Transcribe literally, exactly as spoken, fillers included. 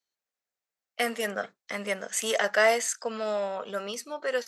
Entiendo, entiendo. Sí, acá es como lo mismo, pero